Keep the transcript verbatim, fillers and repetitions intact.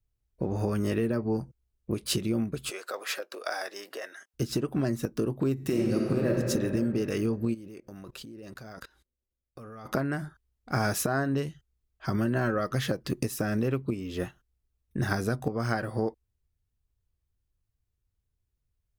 obuhonyererabwo bukiri omu bicweka bushatu ahari igana, ekirikumanyisa torikwetega kwerariikirira embeera y'obwire omu kiire nk'aka. Orwakana aha Sande hamwe n'aha Rwakashatu esande erikwija nihaza kuba hariho